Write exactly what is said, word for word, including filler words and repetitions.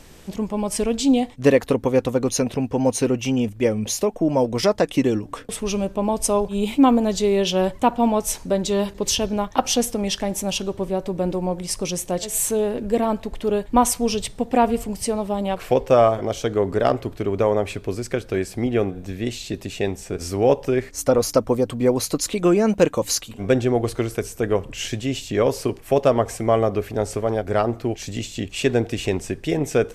Centrum Pomocy Rodzinie. Dyrektor Powiatowego Centrum Pomocy Rodzinie w Białymstoku Małgorzata Kiryluk. Służymy pomocą i mamy nadzieję, że ta pomoc będzie potrzebna, a przez to mieszkańcy naszego powiatu będą mogli skorzystać z grantu, który ma służyć poprawie funkcjonowania. Kwota naszego grantu, który udało nam się pozyskać, to jest milion dwieście tysięcy złotych. Starosta powiatu białostockiego Jan Perkowski. Będzie mogło skorzystać z tego trzydzieści osób. Kwota maksymalna dofinansowania grantu trzydzieści siedem tysięcy pięćset.